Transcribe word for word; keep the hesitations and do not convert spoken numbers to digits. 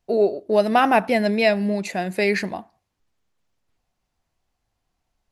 我我的妈妈变得面目全非是吗？